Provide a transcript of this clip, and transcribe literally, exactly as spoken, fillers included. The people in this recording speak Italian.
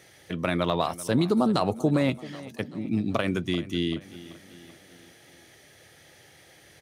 il brand Lavazza, e mi domandavo come un brand di, di